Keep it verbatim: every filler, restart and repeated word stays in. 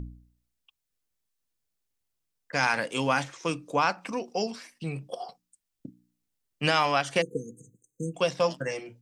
Cara, eu acho que foi quatro ou cinco. Não, eu acho que é quatro. Cinco é só o Grêmio.